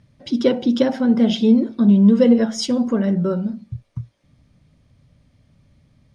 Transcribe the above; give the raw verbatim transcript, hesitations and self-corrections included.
Pika Pika Fantagine en une nouvelle version pour l'album.